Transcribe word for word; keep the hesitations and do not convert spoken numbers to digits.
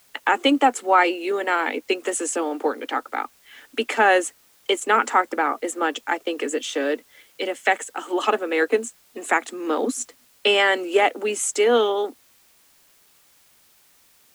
I think that's why you and I think this is so important to talk about, because it's not talked about as much, I think, as it should. It affects a lot of Americans, in fact, most, and yet we still